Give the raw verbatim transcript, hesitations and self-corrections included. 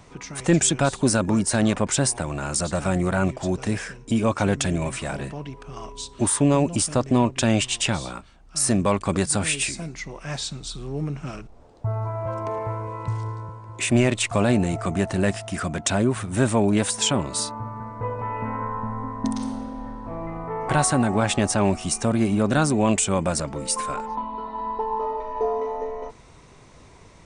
W tym przypadku zabójca nie poprzestał na zadawaniu ran kłutych i okaleczeniu ofiary. Usunął istotną część ciała, symbol kobiecości. Śmierć kolejnej kobiety lekkich obyczajów wywołuje wstrząs. Prasa nagłaśnia całą historię i od razu łączy oba zabójstwa.